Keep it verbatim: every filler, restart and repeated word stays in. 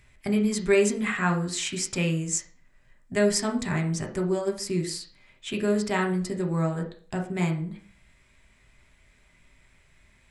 and in his brazen house she stays, though sometimes, at the will of Zeus, she goes down into the world of men.